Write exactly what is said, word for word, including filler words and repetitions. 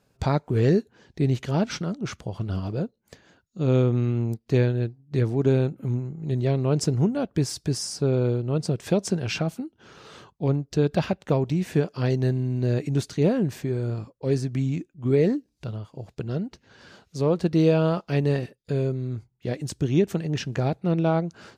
Parkwell, den ich gerade schon angesprochen habe, ähm, der, der wurde in den Jahren neunzehnhundert bis, bis äh, neunzehnhundertvierzehn erschaffen. Und äh, da hat Gaudí für einen äh, Industriellen, für Eusebi Güell, danach auch benannt, sollte der eine, ähm, ja, inspiriert von englischen Gartenanlagen,